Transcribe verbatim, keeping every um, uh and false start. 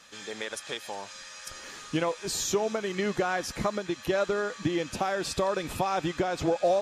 They made us pay for them. You know, so many new guys coming together, the entire starting five. You guys were all